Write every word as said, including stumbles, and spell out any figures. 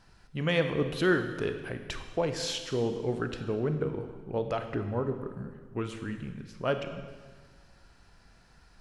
You may have observed that I twice strolled over to the window while Doctor Mortimer was reading his legend.